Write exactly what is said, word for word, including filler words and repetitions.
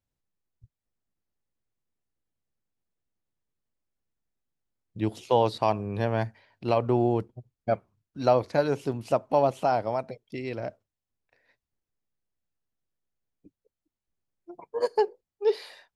ยุคโซซอนใช่ไหมเราดูแบบเราแทบจะซึมซับประวัติศาสตร์ของมันเต็มที่แล้ว